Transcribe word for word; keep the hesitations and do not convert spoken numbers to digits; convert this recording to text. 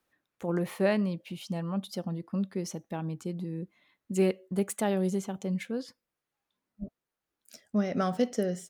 pour le fun et puis finalement tu t'es rendu compte que ça te permettait de d'e d'extérioriser certaines choses? Ouais, bah, en fait, heu, c